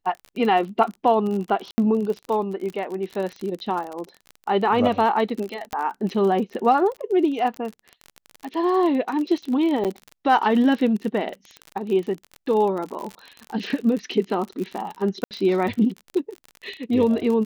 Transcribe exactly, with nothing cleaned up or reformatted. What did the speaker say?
uh, you know, that bond, that humongous bond that you get when you first see your child. I, I right. never, I didn't get that until later. Well, I didn't really ever, I don't know, I'm just weird. But I love him to bits, and he is adorable, as most kids are, to be fair, and especially your own. you'll, yeah. you'll